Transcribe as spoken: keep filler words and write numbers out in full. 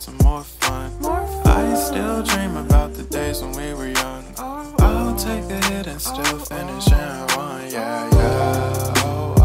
some more fun. more fun. I still dream about the days when we were young. oh, I'll take a hit and still finish in one, yeah, yeah.